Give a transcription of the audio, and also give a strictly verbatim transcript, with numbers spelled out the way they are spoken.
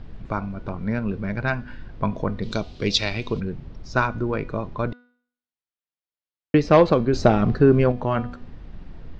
ฟังมาต่อเนื่องหรือแม้กระทั่งบางคนถึงกับไปแชร์ให้คนอื่นทราบด้วยก็ก็ Result สองจุดสาม คือมีองค์กร